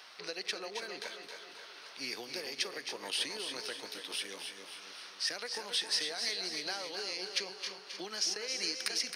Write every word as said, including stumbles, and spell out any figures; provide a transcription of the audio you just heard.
el derecho a la huelga, y es un derecho reconocido en nuestra Constitución. Se han, reconocido, se han eliminado, de hecho, una serie, casi